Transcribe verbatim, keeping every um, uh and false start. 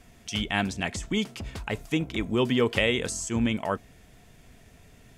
G Ms next week. I think it will be okay, assuming our